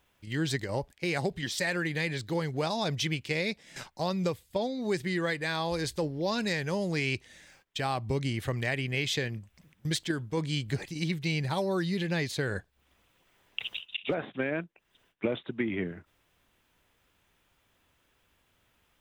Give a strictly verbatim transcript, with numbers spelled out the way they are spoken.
years ago. Hey, I hope your Saturday night is going well. I'm Jimmy K. On the phone with me right now is the one and only Ja Boogie from Natty Nation. Mister Boogie, good evening. How are you tonight, sir? Blessed, man. Blessed to be here.